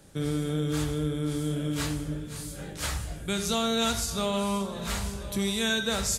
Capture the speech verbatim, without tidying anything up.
بذار دستا توی دست